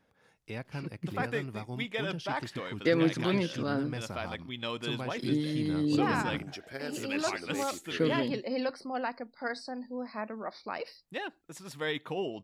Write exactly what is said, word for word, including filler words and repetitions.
Er kann erklären, warum unterschiedliche Kulturen verschiedene Messer haben. Zum Beispiel China oder Japan. He looks more, yeah, he, he looks more like a person who had a rough life. Yeah, this is very cold.